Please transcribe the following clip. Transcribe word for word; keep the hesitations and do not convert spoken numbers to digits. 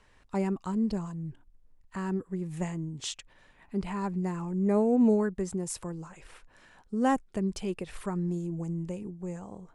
I am undone, am revenged, and have now no more business for life. Let them take it from me when they will.